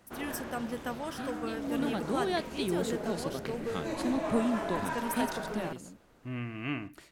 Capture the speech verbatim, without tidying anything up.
Там для того, чтобы вернее, どうやって養殖を育てるか、そのポイントを解決してあります。うんうん